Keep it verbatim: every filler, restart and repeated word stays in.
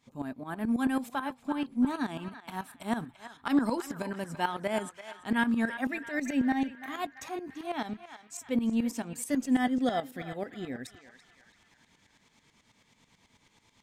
point one and one oh five point nine F M. I'm your host, Venomous Valdez, and I'm here every Thursday night at ten p m spinning you some Cincinnati love for your ears.